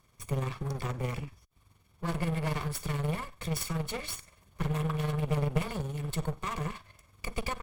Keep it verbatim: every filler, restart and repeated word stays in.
Istilah muntaber. Warga negara Australia, Chris Rogers, pernah mengalami belly-belly yang cukup parah ketika